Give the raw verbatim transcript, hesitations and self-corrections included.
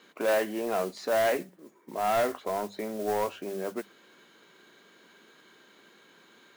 playing outside, marks something was in every